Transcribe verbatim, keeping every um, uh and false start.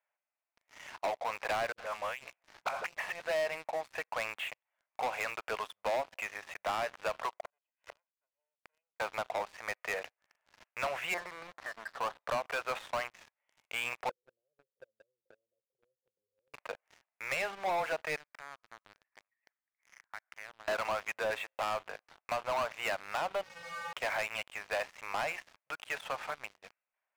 Ao contrário da mãe, a princesa era inconsequente, correndo pelos bosques e cidades à procura de festas na qual se meter. Não via limites em suas próprias ações e impossível também para uma criança mesmo ao já ter entrado na adolescência. Aquela era uma vida agitada, mas não havia nada que a rainha quisesse mais do que a sua família.